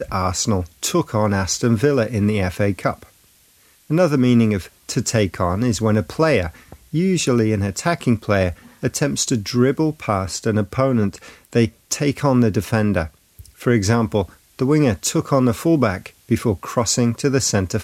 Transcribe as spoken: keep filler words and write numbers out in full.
Arsenal took on Aston Villa in the F A Cup. Another meaning of to take on is when a player, usually an attacking player, attempts to dribble past an opponent. They take on the defender. For example, the winger took on the fullback before crossing to the centre